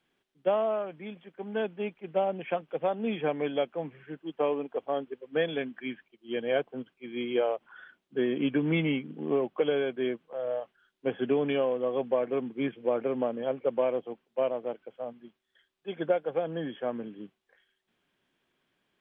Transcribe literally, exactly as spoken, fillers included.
دا ډیل چې کوم نه دی کې دا نشان کسان نه شامل لا کوم fifty two thousand کسان چې په مین لینډ کریز کې دي یعنی ایتھنز کې دي یا د ایډومینی کله د میسیډونیا او دغه بارډر گریس بارډر باندې الته بارہ سو بارہ ہزار کسان دي دي کې دا کسان نه شامل دي